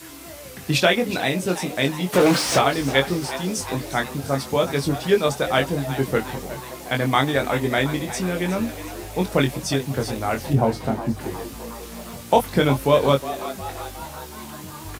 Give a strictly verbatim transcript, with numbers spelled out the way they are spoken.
Die steigenden Einsatz- und Einlieferungszahlen im Rettungsdienst und Krankentransport resultieren aus der alternden Bevölkerung, einem Mangel an Allgemeinmedizinerinnen und qualifiziertem Personal für die Hauskrankenpflege. Oft können vor Ort